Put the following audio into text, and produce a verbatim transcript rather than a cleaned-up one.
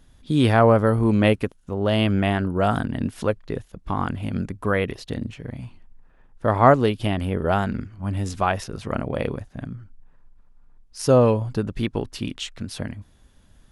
He, however, who maketh the lame man run, inflicteth upon him the greatest injury. For hardly can he run when his vices run away with him. So did the people teach concerning